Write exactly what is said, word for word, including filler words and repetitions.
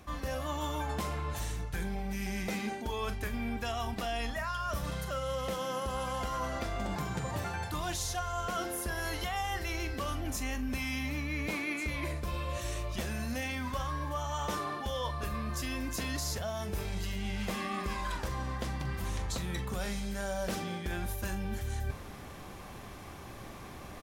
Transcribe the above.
等你我等到白了头，多少次夜里梦见你，眼泪汪汪，我们渐渐相依，只怪那缘分。